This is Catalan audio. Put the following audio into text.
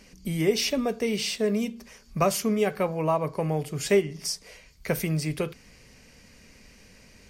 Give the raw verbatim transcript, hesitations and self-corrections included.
I eixa mateixa nit va somiar que volava com els ocells, que fins i tot